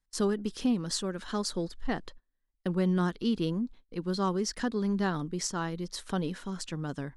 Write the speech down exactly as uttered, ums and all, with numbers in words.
so it became a sort of household pet, and when not eating, it was always cuddling down beside its funny foster mother.